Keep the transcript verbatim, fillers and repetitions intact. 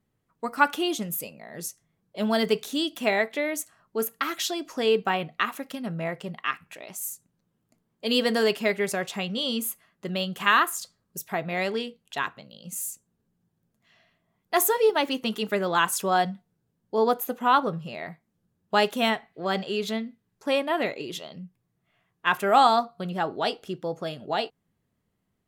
were Caucasian singers, and one of the key characters was actually played by an African-American actress. And even though the characters are Chinese, the main cast was primarily Japanese. Now, some of you might be thinking for the last one, well, what's the problem here? Why can't one Asian play another Asian? After all, when you have white people playing white,